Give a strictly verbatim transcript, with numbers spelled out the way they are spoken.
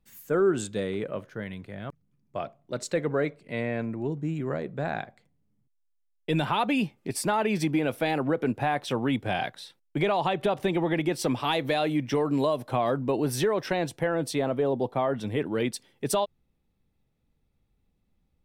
Thursday of training camp. But let's take a break, and we'll be right back. In the hobby, it's not easy being a fan of ripping packs or repacks. We get all hyped up thinking we're going to get some high-value Jordan Love card, but with zero transparency on available cards and hit rates, it's all